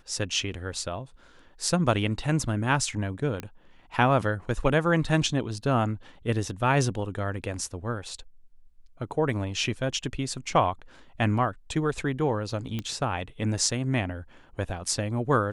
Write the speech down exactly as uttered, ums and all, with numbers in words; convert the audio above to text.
said she to herself. "Somebody intends my master no good. However, with whatever intention it was done, it is advisable to guard against the worst." Accordingly, she fetched a piece of chalk, and marked two or three doors on each side in the same manner, without saying a word